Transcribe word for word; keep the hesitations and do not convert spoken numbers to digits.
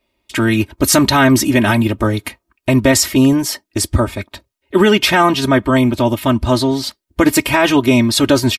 but sometimes even I need a break. And Best Fiends is perfect. It really challenges my brain with all the fun puzzles, but it's a casual game so it doesn't